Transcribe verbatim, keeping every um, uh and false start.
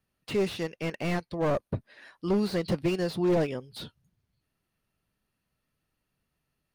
competition in Antwerp, losing to Venus Williams.